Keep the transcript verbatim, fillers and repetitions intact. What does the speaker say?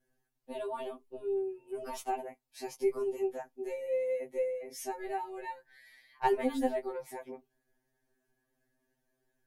Pero bueno, mmm, nunca es tarde. O sea, estoy contenta de, de saber ahora, al menos de reconocerlo.